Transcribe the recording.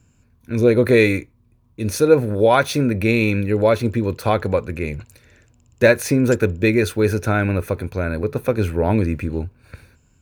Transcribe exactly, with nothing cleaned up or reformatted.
It's like, okay, instead of watching the game, you're watching people talk about the game. That seems like the biggest waste of time on the fucking planet. What the fuck is wrong with you people?